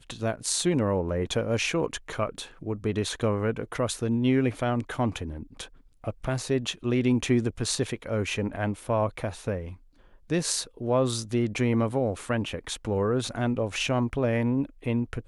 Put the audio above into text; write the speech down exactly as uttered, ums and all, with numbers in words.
that sooner or later a shortcut would be discovered across the newly found continent, a passage leading to the Pacific Ocean and far Cathay. This was the dream of all French explorers, and of Champlain in particular.